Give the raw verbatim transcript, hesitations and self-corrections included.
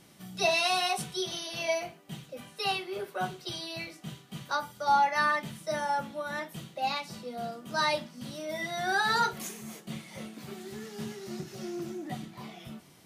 this year to save you from tears. I'll fart on someone special like you.